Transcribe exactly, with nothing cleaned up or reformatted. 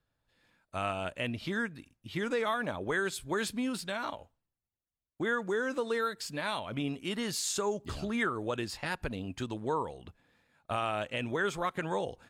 Uh, and here, here they are now. Where's where's Muse now? Where where are the lyrics now? I mean, it is so clear yeah. what is happening to the world. Uh, and where's rock and roll?